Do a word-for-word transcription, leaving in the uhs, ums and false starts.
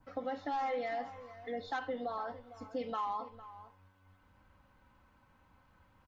commercial areas and a shopping mall, City Mall.